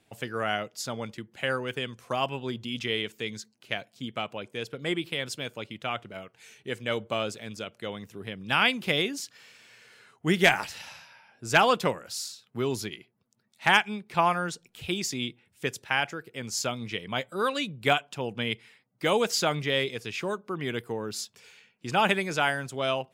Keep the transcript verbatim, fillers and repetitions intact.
I'll figure out someone to pair with him, probably D J if things keep up like this, but maybe Cam Smith, like you talked about, if no buzz ends up going through him. nine Ks, we got Zalatoris, Will Z, Hatton, Connors, Casey, Fitzpatrick, and Sungjae. My early gut told me, go with Sungjae. It's a short Bermuda course. He's not hitting his irons well.